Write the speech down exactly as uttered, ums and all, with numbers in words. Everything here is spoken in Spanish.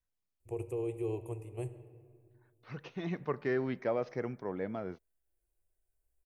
Por todo yo continué. ¿Por qué? Porque ubicabas que era un problema. des-